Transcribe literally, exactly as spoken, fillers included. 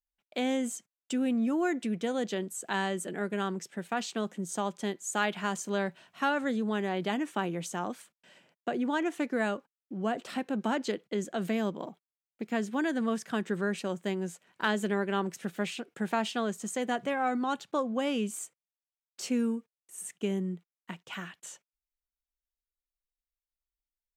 is doing your due diligence as an ergonomics professional, consultant, side hustler, however you want to identify yourself. But you want to figure out what type of budget is available. Because one of the most controversial things as an ergonomics prof- professional is to say that there are multiple ways to skin a cat.